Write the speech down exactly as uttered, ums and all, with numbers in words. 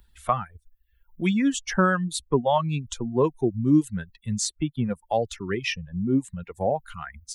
Five, we use terms belonging to local movement in speaking of alteration and movement of all kinds.